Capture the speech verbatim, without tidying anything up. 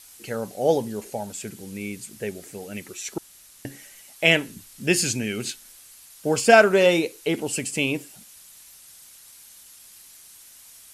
take care of all of your pharmaceutical needs. They will fill any prescription. And this is news. For Saturday, April sixteenth,